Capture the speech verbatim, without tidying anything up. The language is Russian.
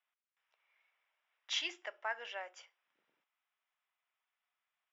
чисто поржать.